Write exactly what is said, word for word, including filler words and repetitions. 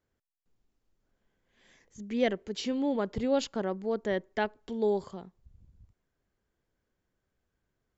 сбер почему матрешка работает так плохо